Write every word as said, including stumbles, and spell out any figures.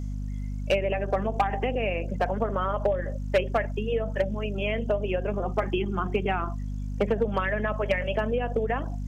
eh, de la que formo parte, que, que está conformada por seis partidos, tres movimientos y otros dos partidos más que ya que se sumaron a apoyar mi candidatura.